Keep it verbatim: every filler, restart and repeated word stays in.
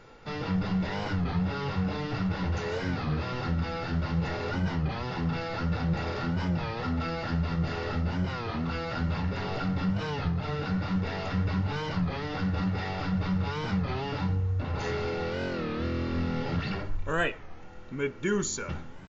Alright, Medusa.